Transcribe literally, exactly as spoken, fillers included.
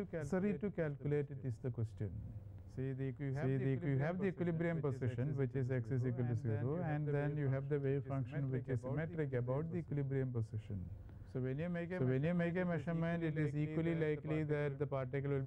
necessary to calculate it is the question. See, the, you have, See the, the, you have the equilibrium position which is x is equal to zero, and then you have the wave function which is symmetric about the equilibrium position. So when you make a, so when you make a measurement, it is equally likely that the particle will